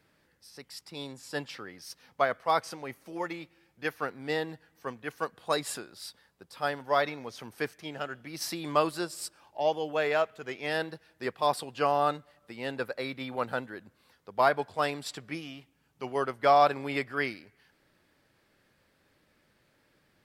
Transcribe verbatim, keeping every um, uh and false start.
sixteen centuries, by approximately forty different men from different places. The time of writing was from fifteen hundred B C, Moses, all the way up to the end, the Apostle John, the end of A D one hundred. The Bible claims to be the Word of God, and we agree.